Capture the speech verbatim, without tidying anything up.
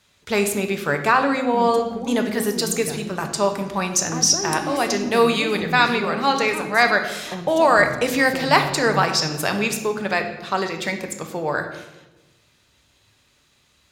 place maybe for a gallery wall, you know, because it just gives people that talking point and, uh, oh, I didn't know you and your family were on holidays and wherever. Or if you're a collector of items, and we've spoken about holiday trinkets before,